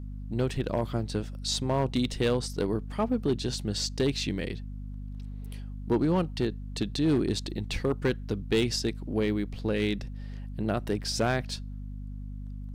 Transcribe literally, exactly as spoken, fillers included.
notate all kinds of small details that were probably just mistakes you made. What we wanted to do is to interpret the basic way we played and not the exact